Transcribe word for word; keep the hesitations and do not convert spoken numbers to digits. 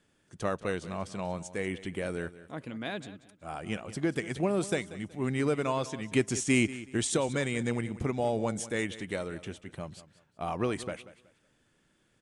guitar players in Austin all on stage together. I can imagine. Uh, you know, it's a good thing. It's one of those things. When you, when you live in Austin, you get to see there's so many, and then when you can put them all on one stage together, it just becomes uh, really special.